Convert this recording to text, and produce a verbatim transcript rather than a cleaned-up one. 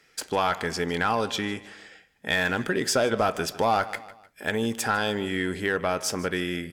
This block is immunology, and I'm pretty excited about this block. Anytime you hear about somebody